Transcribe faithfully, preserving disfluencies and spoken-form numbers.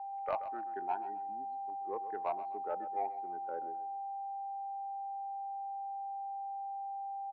Staffel gelang ihm dies und dort gewann er sogar die Bronzemedaille.